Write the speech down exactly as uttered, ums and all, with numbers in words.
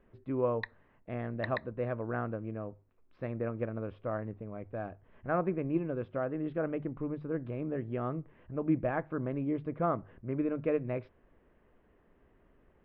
duo and the help that they have around them, you know, saying they don't get another star or anything like that. And I don't think they need another star. I think they just got to make improvements to their game. They're young, and they'll be back for many years to come. Maybe they don't get it next